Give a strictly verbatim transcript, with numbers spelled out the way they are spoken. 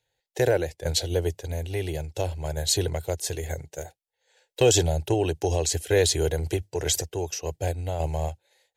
Terälehtensä levittäneen Liljan tahmainen silmä katseli häntä. Toisinaan tuuli puhalsi freesioiden pippurista tuoksua päin naamaa,